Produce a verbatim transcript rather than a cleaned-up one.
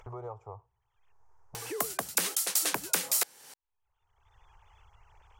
fait bonheur, tu vois.